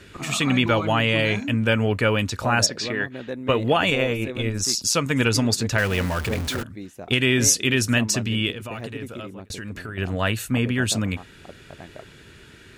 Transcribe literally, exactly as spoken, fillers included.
interesting to me about Y A, and then we'll go into classics here. But Y A is something that is almost entirely a marketing term. It is it is meant to be evocative of a certain period in life, maybe, or something.